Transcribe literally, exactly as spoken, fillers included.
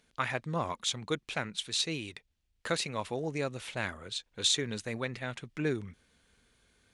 I had marked some good plants for seed, cutting off all the other flowers as soon as they went out of bloom.